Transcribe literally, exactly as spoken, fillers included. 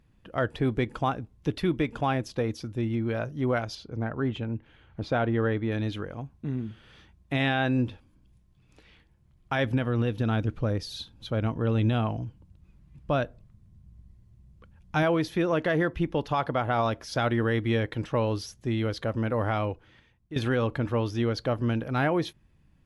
our two big cli- the two big client states of the U S in that region are Saudi Arabia and Israel. Mm. And I've never lived in either place, so I don't really know. But I always feel like I hear people talk about how like Saudi Arabia controls the U S government or how Israel controls the U S government. And I always